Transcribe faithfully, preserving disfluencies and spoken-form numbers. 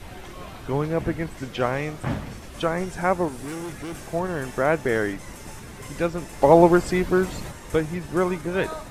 Going up against the Giants, Giants have a really good corner in Bradbury. He doesn't follow receivers, but he's really good.